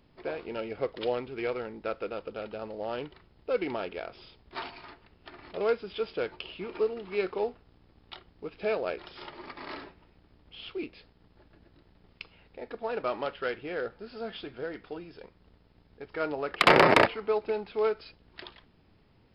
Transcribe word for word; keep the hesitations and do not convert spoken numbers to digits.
that, you know, you hook one to the other and da da da da da down the line. That'd be my guess. Otherwise, it's just a cute little vehicle with taillights. Sweet. Can't complain about much right here. This is actually very pleasing. It's got an electronic feature built into it.